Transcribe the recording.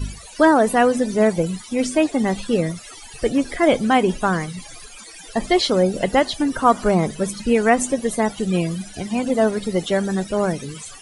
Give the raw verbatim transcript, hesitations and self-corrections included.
Well, as I was observing, you're safe enough here, but you've cut it mighty fine. Officially, a Dutchman called Brandt was to be arrested this afternoon and handed over to the German authorities.